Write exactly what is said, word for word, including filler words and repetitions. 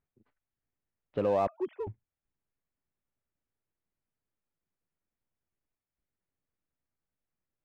चलो आप पूछो।